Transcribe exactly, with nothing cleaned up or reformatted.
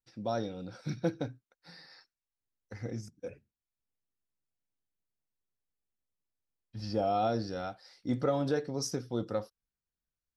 Baiana. Já, já. E para onde é que você foi para